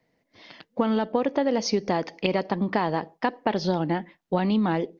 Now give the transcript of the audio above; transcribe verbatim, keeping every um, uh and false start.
Quan la porta de la ciutat era tancada, cap persona o animal